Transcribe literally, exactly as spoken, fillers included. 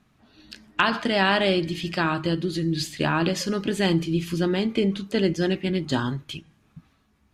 Altre aree edificate ad uso industriale sono presenti diffusamente in tutte le zone pianeggianti.